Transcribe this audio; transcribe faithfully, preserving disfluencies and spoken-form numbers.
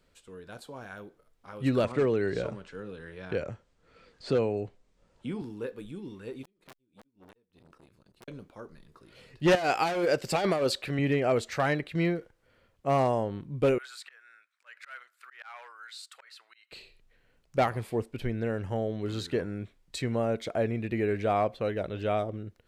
story. That's why I I was you left earlier, yeah, so much earlier, yeah, yeah. So you lit, but you lit. You, you lived in Cleveland. You had an apartment in Cleveland. Yeah, I at the time I was commuting. I was trying to commute, um, but it was just getting like driving three hours twice a week, back and forth between there and home was just getting too much. I needed to get a job, so I got a job, and